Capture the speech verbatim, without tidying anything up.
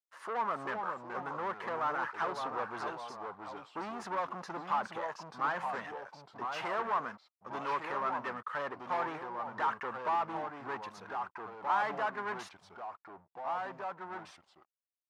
former member of the North Carolina House of Representatives. Please welcome to the podcast, my friend, the chairwoman of the North Carolina Democratic Party, Doctor Bobby Richardson. Hi, Doctor Richardson. Hi, Doctor Richardson.